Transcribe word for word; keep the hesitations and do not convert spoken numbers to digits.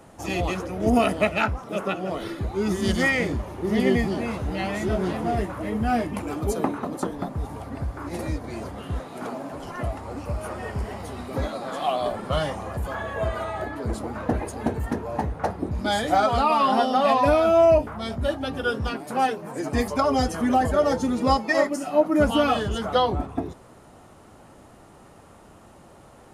Said this the one. That's the one. This is it. This is it. Man, ain't nothing. Ain't nothing. I'm gonna tell you. I'm gonna tell you like this. It is big. Oh man. Man, hello. Hello. Man, they making us knock twice. It's Dick's Donuts. If you like donuts, you just love Dick's. Open, open us up. Let's go.